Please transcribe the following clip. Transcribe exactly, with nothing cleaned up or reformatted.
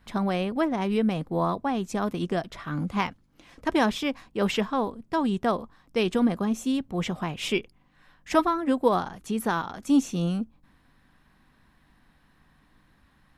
成为未来与美国外交的一个常态。他表示，有时候斗一斗对中美关系不是坏事。双方如果及早进行